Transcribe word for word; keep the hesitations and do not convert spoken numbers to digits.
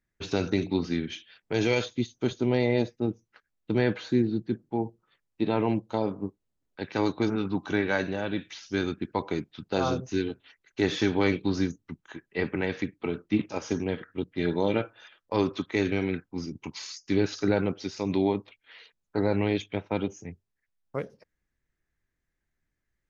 bastante inclusivos. Mas eu acho que isto depois também é esta, também é preciso tipo tirar um bocado aquela coisa do querer ganhar e perceber do tipo, ok, tu estás a Claro. dizer que queres ser bem inclusivo porque é benéfico para ti, está a ser benéfico para ti agora, ou tu queres mesmo inclusivo, porque se estivesse se calhar na posição do outro, se calhar não ias pensar assim. Oi?